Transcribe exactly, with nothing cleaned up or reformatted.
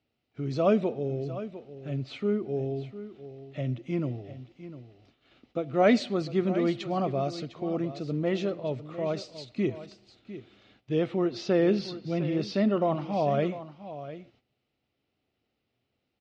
who is over all and through all and in all. But grace was given to each one of us according to the measure of Christ's gift. Therefore it says, when he ascended on high,